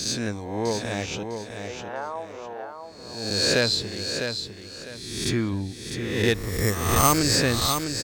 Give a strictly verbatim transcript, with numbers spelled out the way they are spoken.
in the world passion, necessity, necessity to hit common sense.